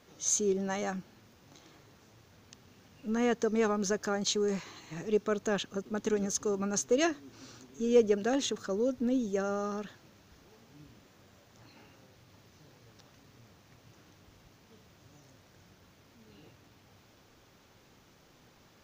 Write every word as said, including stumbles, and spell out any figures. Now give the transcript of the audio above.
сильная. На этом я вам заканчиваю репортаж от Матрёнинского монастыря. И едем дальше в Холодный Яр.